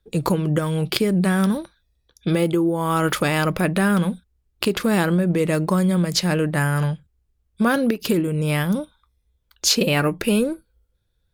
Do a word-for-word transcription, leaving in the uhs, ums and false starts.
i kom dongo kit dano, medo woro twero pa dano, ki twero me bedo agonya macalo dano. Man bikelo niang, cero piny.